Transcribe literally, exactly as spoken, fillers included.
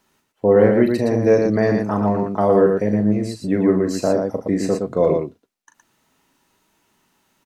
For every ten dead men among our enemies, you will receive a piece of gold.